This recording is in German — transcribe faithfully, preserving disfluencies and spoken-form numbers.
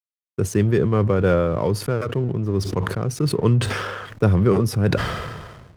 Das sehen wir immer bei der Auswertung unseres Podcastes und da haben wir uns halt